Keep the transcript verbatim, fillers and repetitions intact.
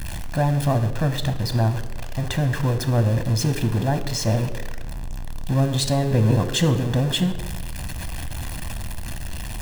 Grandfather pursed up his mouth and turned towards Mother as if he would like to say, "You understand bringing up children, don't you?"